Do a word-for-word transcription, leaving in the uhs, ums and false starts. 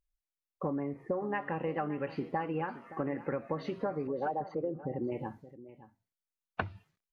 Comenzó una carrera universitaria con el propósito de llegar a ser enfermera.